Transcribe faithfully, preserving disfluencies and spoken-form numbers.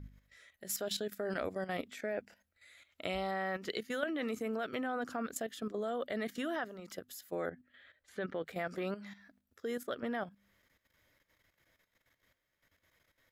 especially for an overnight trip. And if you learned anything, let me know in the comment section below. And if you have any tips for simple camping, please let me know.